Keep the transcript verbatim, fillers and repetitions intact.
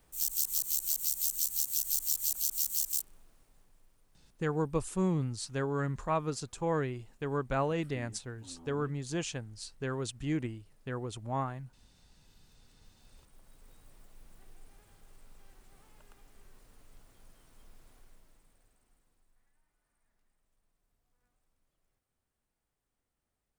There were buffoons, there were improvisatori, there were ballet dancers, there were musicians, there was beauty, there was wine.